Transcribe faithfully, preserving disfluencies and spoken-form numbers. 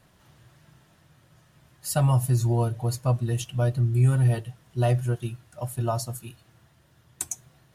Some of his work was published by the Muirhead Library of Philosophy.